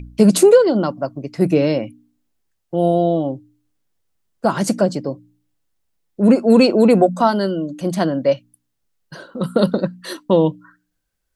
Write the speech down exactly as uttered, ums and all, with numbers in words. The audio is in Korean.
되게 충격이었나 보다, 그게 되게. 어, 그 아직까지도. 우리, 우리, 우리 모카는 괜찮은데. 어,